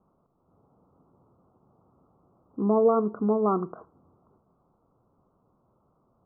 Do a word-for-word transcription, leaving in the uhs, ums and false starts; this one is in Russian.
моланг моланг